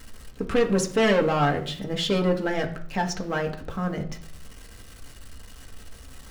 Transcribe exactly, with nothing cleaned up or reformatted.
The print was very large, and a shaded lamp cast a light upon it.